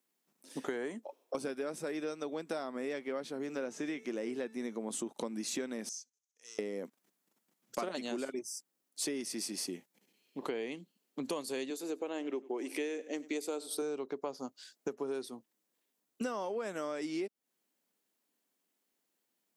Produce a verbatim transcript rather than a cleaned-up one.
Ok. O, o sea, te vas a ir dando cuenta a medida que vayas viendo la serie que la isla tiene como sus condiciones eh, particulares. Sí, sí, sí, sí. Ok. Entonces ellos se separan en grupo. ¿Y qué empieza a suceder o qué pasa después de eso? No, bueno, y